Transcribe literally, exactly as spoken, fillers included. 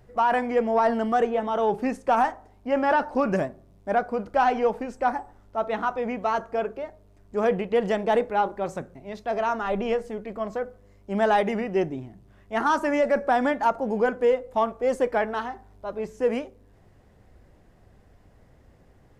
पा रहे होंगे ये मोबाइल नंबर ये हमारा ऑफिस का है, ये मेरा खुद है, मेरा खुद का है, ये ऑफिस का है। तो आप यहाँ पे भी बात करके जो है डिटेल जानकारी प्राप्त कर सकते हैं। इंस्टाग्राम आईडी है सीयूटी कॉन्सेप्ट, ईमेल आईडी भी दे दी है। यहाँ से भी अगर पेमेंट आपको गूगल पे फोन पे से करना है तो आप इससे भी